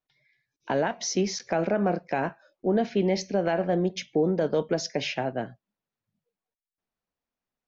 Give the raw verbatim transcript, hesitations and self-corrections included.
A l'absis cal remarcar una finestra d'arc de mig punt de doble esqueixada.